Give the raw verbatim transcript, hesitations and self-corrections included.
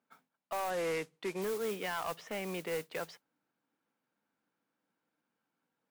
og øh, dykke ned i. Jeg opsagde mit øh, job